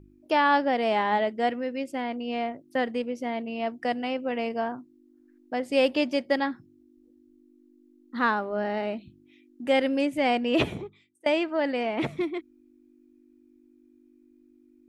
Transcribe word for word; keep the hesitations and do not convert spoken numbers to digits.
क्या करे यार, गर्मी भी सहनी है, सर्दी भी सहनी है, अब करना ही पड़ेगा। बस ये है कि जितना। हाँ वो है, गर्मी सहनी है। सही बोले हैं।